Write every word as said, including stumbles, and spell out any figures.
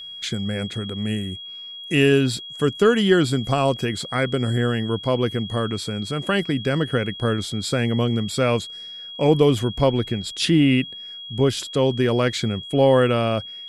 mantra to me is for thirty years in politics, I've been hearing Republican partisans and frankly Democratic partisans saying among themselves, oh, those Republicans cheat. Bush stole the election in Florida.